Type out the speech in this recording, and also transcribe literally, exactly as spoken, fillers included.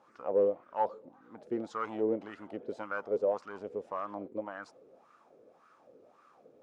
Aber auch mit vielen solchen Jugendlichen gibt es ein weiteres Ausleseverfahren und Nummer eins